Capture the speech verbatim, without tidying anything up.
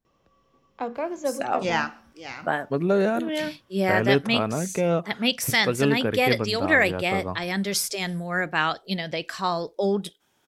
आपका जरूर So, करना yeah, yeah. but मतलब यार yeah, yeah पहले that था ना makes क्या that makes sense, and struggle I get करके it. The बंदा older आ I जाता get, था I understand more about, you know, they call old